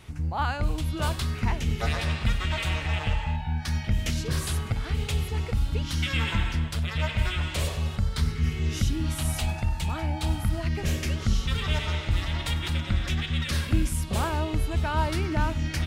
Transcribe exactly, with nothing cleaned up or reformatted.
Smiles like a cat. She smiles like a fish. She smiles like a fish. He smiles like a hyena.